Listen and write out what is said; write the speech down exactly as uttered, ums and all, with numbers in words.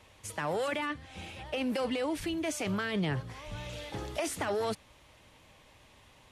Esta hora en W Fin de Semana. Esta voz